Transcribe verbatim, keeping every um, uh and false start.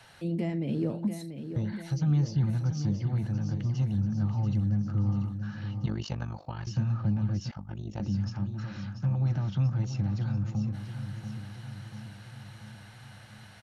应该没有，应该没有。对，它上面是有那个紫玉味的那个冰淇淋，然后有那个有一些那个花生和那个巧克力在顶上，那个味道综合起来就很丰富。